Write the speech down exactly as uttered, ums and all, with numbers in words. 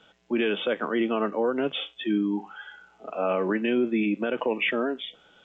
we did a second reading on an ordinance to uh, renew the medical insurance